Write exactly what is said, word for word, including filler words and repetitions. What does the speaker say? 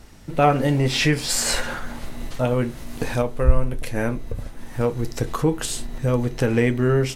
Done any shifts, I would help around the camp, help with the cooks, help with the laborers.